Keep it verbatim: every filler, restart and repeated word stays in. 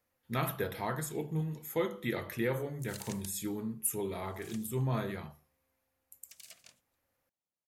Nach der Tagesordnung folgt die Erklärung der Kommission zur Lage in Somalia.